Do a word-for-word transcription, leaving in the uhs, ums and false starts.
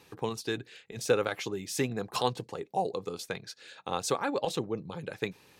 opponents did, instead of actually seeing them contemplate all of those things. Uh, so I also wouldn't mind, I think,